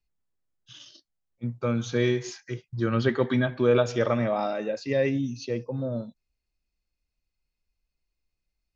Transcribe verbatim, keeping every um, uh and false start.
Entonces, eh, yo no sé qué opinas tú de la Sierra Nevada. Ya sí hay, sí hay como